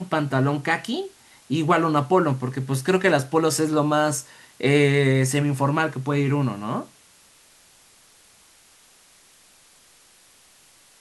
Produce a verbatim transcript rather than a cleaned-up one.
pantalón caqui, igual una polo, porque pues creo que las polos es lo más eh, semi-informal que puede ir uno, ¿no?